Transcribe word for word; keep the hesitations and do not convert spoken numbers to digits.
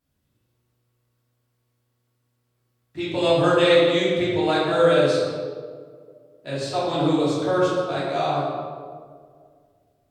People of her day viewed people like her as, as someone who was cursed by God.